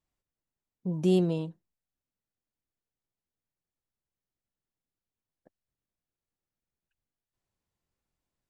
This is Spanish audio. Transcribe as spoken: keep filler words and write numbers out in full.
Dime.